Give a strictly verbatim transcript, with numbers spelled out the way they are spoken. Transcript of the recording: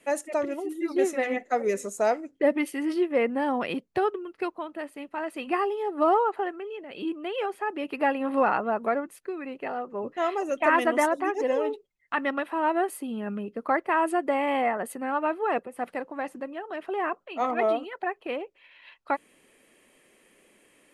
Parece que Você tá vendo um precisa filme de assim na minha ver. cabeça, sabe? Você precisa de ver, não. E todo mundo que eu conto assim fala assim: galinha voa. Eu falei, menina, e nem eu sabia que galinha voava. Agora eu descobri que ela voa. Não, mas eu Que a também asa não dela tá sabia, grande. não. A minha mãe falava assim, amiga, corta a asa dela, senão ela vai voar. Eu pensava que era conversa da minha mãe. Eu falei, ah, mãe, Aham. tadinha, pra quê?